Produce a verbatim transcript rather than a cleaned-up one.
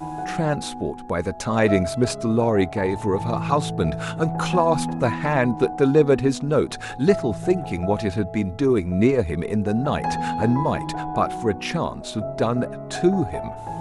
Transport by the tidings Mister Lorry gave her of her husband, and clasped the hand that delivered his note, little thinking what it had been doing near him in the night, and might, but for a chance, have done to him.